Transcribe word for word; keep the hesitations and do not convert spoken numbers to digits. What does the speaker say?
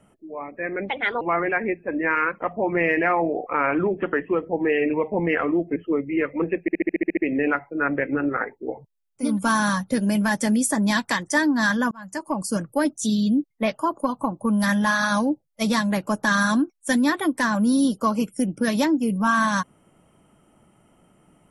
ว่าแต่มันว่าเวลาเฮ็ดสัญญากับพ่อแม่แล้วอ่าลูกจะไปช่วยพ่อแม่หรือว่าพ่อแม่เอาลูกไปช่วยเวียกมันจะเป็นในลักษณะแบบนั้นหลายตัวถึงว่าถึงแม้ว่าจะมีสัญญาการจ้างงานระหว่างเจ้าของสวนกล้วยจีนและครอบครัวของคนงานลาวแต่อย่างใดก็ตามสัญญาดังกล่าวนี้ก็เฮ็ดขึ้นเพื่อยั่งยืนว่า